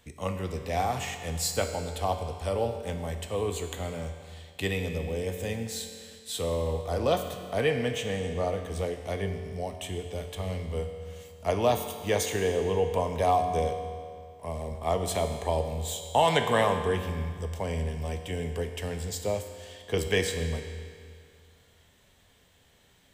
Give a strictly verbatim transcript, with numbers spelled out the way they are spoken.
under the dash and step on the top of the pedal, and my toes are kind of getting in the way of things. So I left, I didn't mention anything about it because I, I didn't want to at that time, but I left yesterday a little bummed out that um, I was having problems on the ground breaking the plane and like doing brake turns and stuff, because basically my